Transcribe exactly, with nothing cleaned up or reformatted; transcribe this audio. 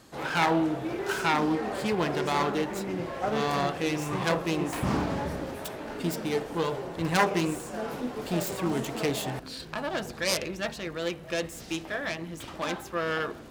how how he went about it uh, in helping peace be well in helping peace through education. I thought it was great. He was actually a really good speaker, and his points were